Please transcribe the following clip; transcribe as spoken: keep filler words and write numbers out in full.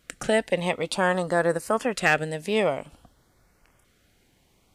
the clip and hit return and go to the filter tab in the viewer.